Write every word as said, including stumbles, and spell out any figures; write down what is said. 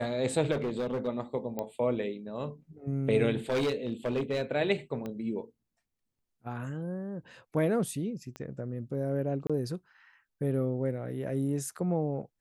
Eso es lo que yo reconozco como Foley, ¿no? Pero el Mm, Foley, el Foley teatral es como en vivo. ah, bueno, sí, sí, te- también puede haber algo de eso, pero bueno, ahí, ahí es como